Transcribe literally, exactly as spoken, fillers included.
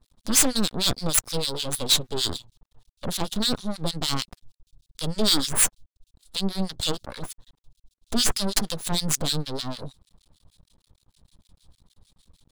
These are not written as clearly as they should be. But if I cannot hold them back, then these, fingering the papers, these go to the friends down below.